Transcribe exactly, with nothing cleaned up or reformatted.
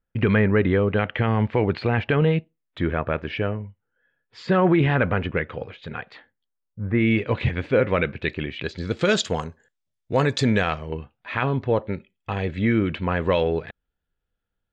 domainradio.com forward slash donate to help out the show. So we had a bunch of great callers tonight. The okay, the third one in particular you should listen to. The first one wanted to know how important I viewed my role